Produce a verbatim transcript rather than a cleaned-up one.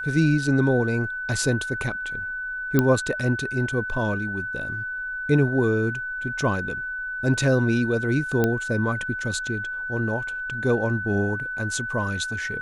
For these in the morning I sent the captain, who was to enter into a parley with them, in a word to try them, and tell me whether he thought they might be trusted or not to go on board and surprise the ship.